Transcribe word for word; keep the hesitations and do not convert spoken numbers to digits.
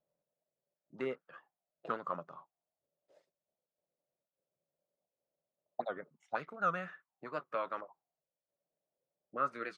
で、今日の蒲田。最高だね。よかったわ、蒲まず嬉し